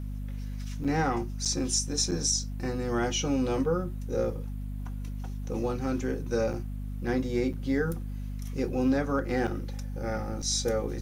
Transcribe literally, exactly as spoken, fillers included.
Now, since this is an irrational number, the the one hundred, the ninety-eight gear, it will never end. Uh, so